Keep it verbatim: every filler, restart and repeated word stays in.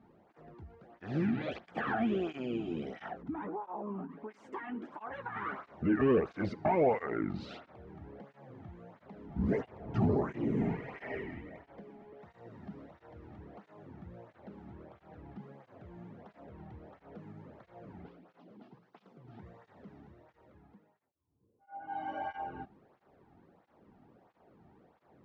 Victory! My wall will stand forever! The earth is ours! Victory!